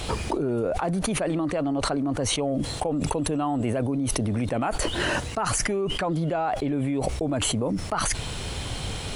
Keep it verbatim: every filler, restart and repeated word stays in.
euh, additifs alimentaires dans notre alimentation contenant des agonistes du glutamate, parce que candida et levure au maximum, parce que